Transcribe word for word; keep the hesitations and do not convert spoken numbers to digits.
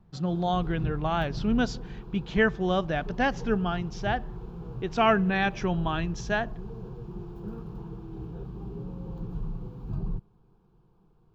is no longer in their lives. So we must be careful of that. But that's their mindset. It's our natural mindset.